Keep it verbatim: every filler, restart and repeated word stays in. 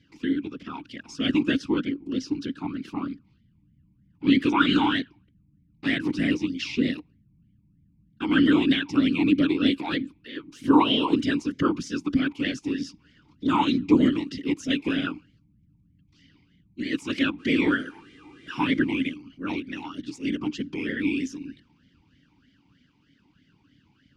if they're able to podcast. So I think that's where the listens are coming from. I mean, because I'm not advertising shit. I'm really not telling anybody, like, I, for all intensive purposes, the podcast is lying dormant. It's like a, it's like a bear hibernating right now. I just ate a bunch of berries and